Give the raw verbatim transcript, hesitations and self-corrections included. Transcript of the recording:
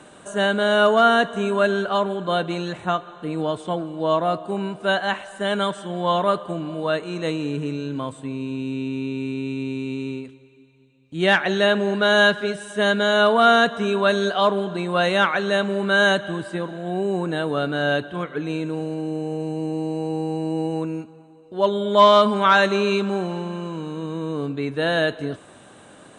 السماوات والأرض بالحق وصوركم فأحسن صوركم وإليه المصير يعلم ما في السماوات والأرض ويعلم ما تسرون وما تعلنون والله عليم بذات الصدور